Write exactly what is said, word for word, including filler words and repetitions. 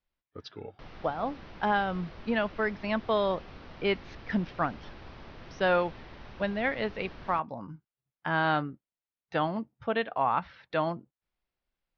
That's cool. Well, um, you know, for example, it's confront. So when there is a problem, um, don't put it off. Don't